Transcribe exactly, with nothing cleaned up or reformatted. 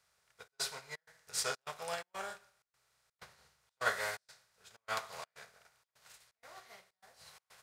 But this one here, that says alkaline water, sorry guys, there's no alkaline in that. Arrowhead does.